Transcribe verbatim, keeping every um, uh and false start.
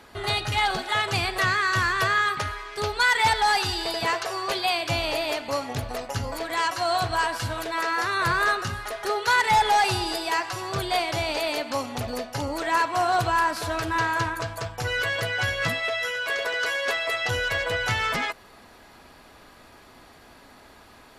কেউ জানে না তোমারে লইয়া কুলে রে বন্ধু ঘুরাবো বাসনা তোমারে লইয়া কুলে রে বন্ধু ঘুরাবো বাসনা